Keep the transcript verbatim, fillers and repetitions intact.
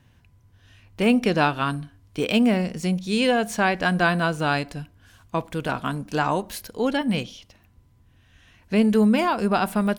Denke daran, die Engel sind jederzeit an deiner Seite, ob du daran glaubst oder nicht. Wenn du mehr über Affirmationen